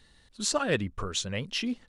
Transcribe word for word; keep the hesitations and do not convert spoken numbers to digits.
Society person, ain't she?